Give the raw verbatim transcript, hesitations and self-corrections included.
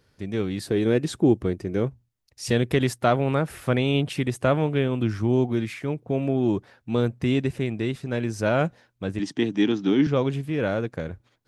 Entendeu? Isso aí não é desculpa, entendeu? Sendo que eles estavam na frente, eles estavam ganhando o jogo, eles tinham como manter, defender e finalizar, mas eles perderam os dois jogos de virada, cara.